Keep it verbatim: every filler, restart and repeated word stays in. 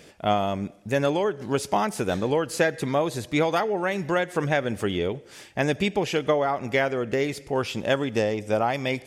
Um, then the Lord responds to them. The Lord said to Moses, "Behold, I will rain bread from heaven for you, and the people shall go out and gather a day's portion every day, that I may